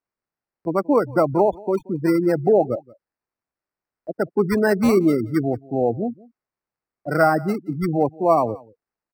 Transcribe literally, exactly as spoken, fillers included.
Что такое добро с точки зрения Бога? Это повиновение Его Слову ради Его славы.